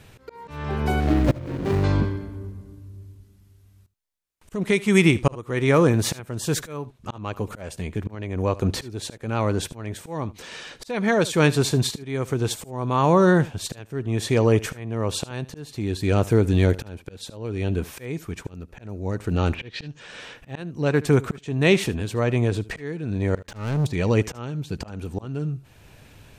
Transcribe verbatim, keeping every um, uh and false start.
From K Q E D Public Radio in San Francisco, I'm Michael Krasny. Good morning and welcome to the second hour of this morning's forum. Sam Harris joins us in studio for this forum hour, a Stanford and U C L A trained neuroscientist. He is the author of the New York Times bestseller, The End of Faith, which won the PEN Award for Nonfiction, and Letter to a Christian Nation. His writing has appeared in the New York Times, the L A Times, the Times of London,